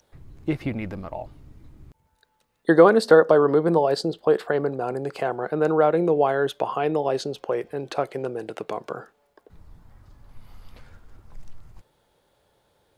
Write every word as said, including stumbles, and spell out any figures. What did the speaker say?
if you need them at all. You're going to start by removing the license plate frame and mounting the camera, and then routing the wires behind the license plate and tucking them into the bumper.